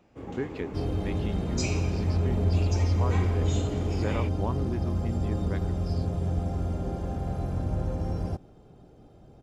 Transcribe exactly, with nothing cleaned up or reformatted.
Birkett, making use of his experiences with Spider-Man, set up One Little Indian Records.